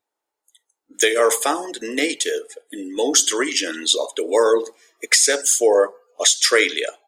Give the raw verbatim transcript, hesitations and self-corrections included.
They are found native in most regions of the world except for Australia.